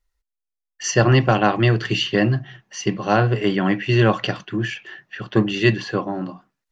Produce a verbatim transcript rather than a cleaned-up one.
Cernés par l'armée autrichienne, ces braves, ayant épuisé leurs cartouches, furent obligés de se rendre.